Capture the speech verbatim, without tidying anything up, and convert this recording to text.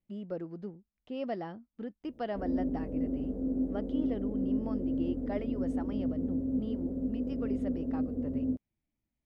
ಈ ಬರುವುದು ಕೇವಲ ವೃತ್ತಿಪರವಲ್ಲದ್ದಾಗಿರದೆ ವಕೀಲರು ನಿಮ್ಮೊಂದಿಗೆ ಕಳೆಯುವ ಸಮಯವನ್ನು ನೀವು ಮಿತಿಗೊಳಿಸಬೇಕಾಗುತ್ತದೆ.